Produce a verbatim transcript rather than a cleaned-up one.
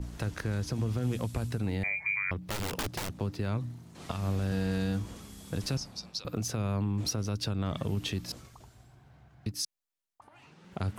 tak som bol veľmi opatrný. Odtiaľ potiaľ, ale časom som sa, som sa začal naučiť. A